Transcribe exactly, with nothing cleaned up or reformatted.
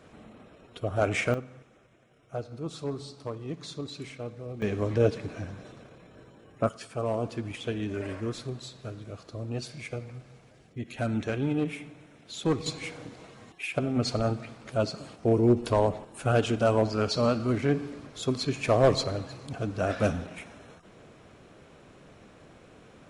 تا هر شب از دو ثلث تا یک ثلث شب را به عبادت می‌کنند. وقتی فراغت بیشتری داره دو ثلث، بعضی وقتها نصف شب، یه کمترینش ثلث شب. شب مثلا از غروب تا فجر دوازده ساعت باشه، ثلثش چهار ساعت حداقلش.